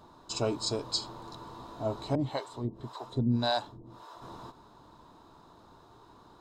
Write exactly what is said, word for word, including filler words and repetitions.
demonstrates it. Okay, hopefully people can uh,